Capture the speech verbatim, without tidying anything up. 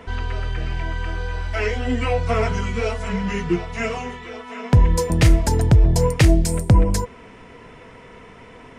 Ain't nobody loving me but you.